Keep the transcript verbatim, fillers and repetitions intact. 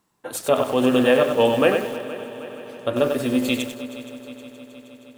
इसका अपोजिट हो जाएगा ऑगमेंट, मतलब किसी भी चीज